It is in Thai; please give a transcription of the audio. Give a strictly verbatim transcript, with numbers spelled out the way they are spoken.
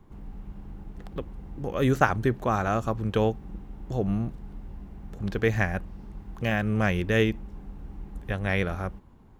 ผมอายุสามสิบกว่าแล้วครับคุณโจ๊กผมผมจะไปหางานใหม่ได้ยังไงเหรอครับ